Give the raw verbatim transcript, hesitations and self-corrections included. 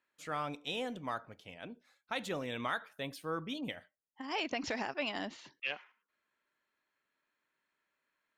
Armstrong and Mark McCann. Hi, Jillian and Mark. Thanks for being here. Hi, thanks for having us. Yeah.